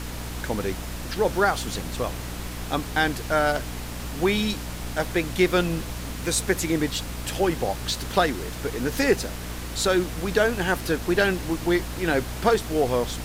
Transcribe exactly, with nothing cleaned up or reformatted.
comedy, which Rob Rouse was in as well. Um, and uh, we have been given the Spitting Image toy box to play with, but in the theatre. So we don't have to, we don't, we, you know, post-Warhorse,